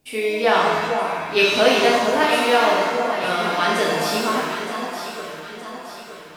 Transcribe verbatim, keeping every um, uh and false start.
需要也可以，但是不太需要呃完整的计划。